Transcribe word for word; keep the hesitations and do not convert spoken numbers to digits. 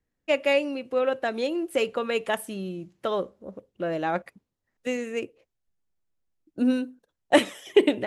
Que acá en mi pueblo también se come casi todo lo de la vaca. Sí, sí, sí. Ujú.